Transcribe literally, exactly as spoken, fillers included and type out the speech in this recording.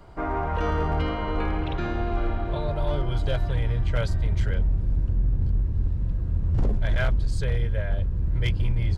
All in all, it was definitely an interesting trip. I have to say that making these